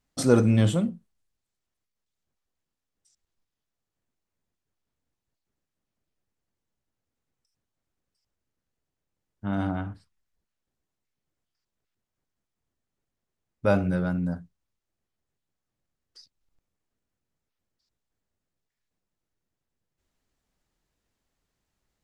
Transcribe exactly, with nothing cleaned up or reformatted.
Nasılları dinliyorsun? Ha, ben de ben de.